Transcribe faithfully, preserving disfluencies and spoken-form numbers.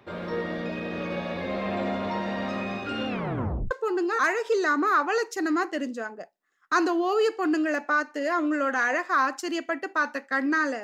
பொண்ணுங்க அழகில்லாம அவலட்சணமா தெரிஞ்சாங்க. அந்த ஓவிய பொண்ணுங்களை பார்த்து அவங்களோட அழக ஆச்சரியப்பட்டு பார்த்த கண்ணால